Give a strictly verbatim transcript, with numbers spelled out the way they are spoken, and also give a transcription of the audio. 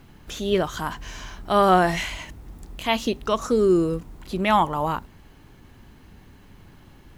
พี่เหรอคะเออแค่คิดก็คือคิดไม่ออกแล้วอะ